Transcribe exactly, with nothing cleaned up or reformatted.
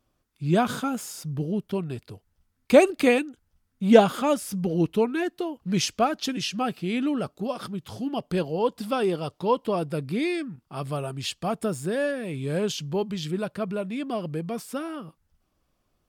יחס ברוטו נטו. כן, כן, יחס ברוטו נטו. משפט שנשמע כאילו לקוח מתחום הפירות והירקות או הדגים, אבל המשפט הזה יש בו בשביל הקבלנים הרבה בשר.